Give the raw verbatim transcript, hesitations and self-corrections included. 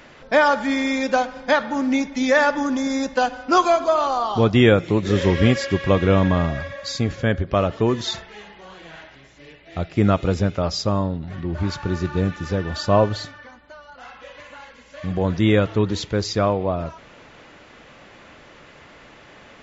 É a vida, é bonita e é bonita no gogó. Bom dia a todos os ouvintes do programa Sinfemp para Todos. Aqui na apresentação do vice-presidente Zé Gonçalves. Um bom dia todo especial a